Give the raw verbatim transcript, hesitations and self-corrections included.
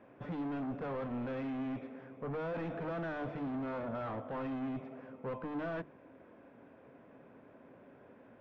فيمن توليت وبارك لنا فيما أعطيت وقنا